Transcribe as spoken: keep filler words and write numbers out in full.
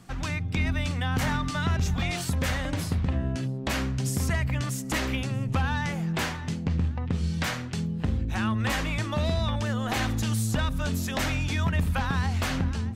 We're giving not how much we've spent. Seconds ticking by. How many more will have to suffer till we unify?